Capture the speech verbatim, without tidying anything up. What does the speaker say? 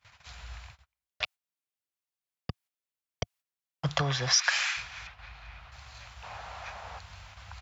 Кутузовская.